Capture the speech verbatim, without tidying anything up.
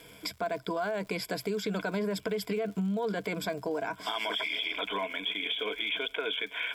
per actuar aquest estiu, sinó que a més després triguen molt de temps en cobrar. Ah, molt, sí, sí, naturalment, sí, això, això està desfet.